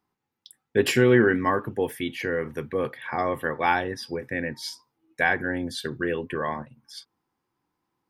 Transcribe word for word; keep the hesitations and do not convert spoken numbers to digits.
The truly remarkable feature of the book, however, lies within its staggering surreal drawings.